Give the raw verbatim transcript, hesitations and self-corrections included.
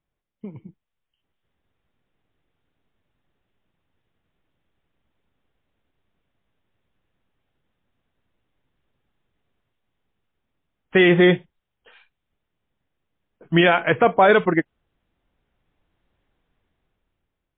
Sí, sí. Mira, está padre porque